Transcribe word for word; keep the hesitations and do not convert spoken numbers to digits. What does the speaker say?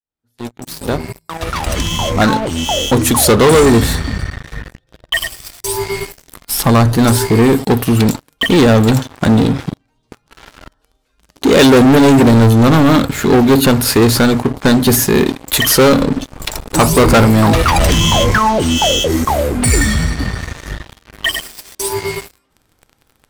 Silah. Hani o çıksa da olabilir. Salahattin askeri otuz bin. İyi abi. Hani diğerlerinden iyidir en azından ama şu O G çantası, efsane kurt pençesi çıksa takla atarım yani.